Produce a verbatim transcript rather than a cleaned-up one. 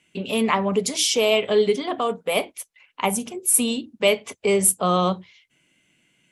In, I want to just share a little about Beth. As you can see, Beth is a